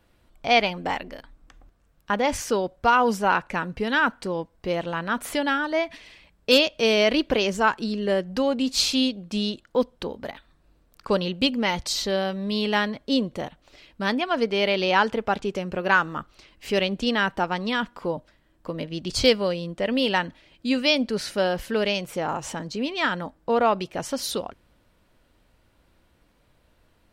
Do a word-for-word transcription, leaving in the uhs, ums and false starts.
Ehrenberg. Adesso pausa campionato per la nazionale e eh, ripresa il dodici di ottobre con il big match Milan-Inter. Ma andiamo a vedere le altre partite in programma. Fiorentina-Tavagnacco, come vi dicevo, Inter-Milan, Juventus-Florenza-San Gimignano, Orobica-Sassuolo.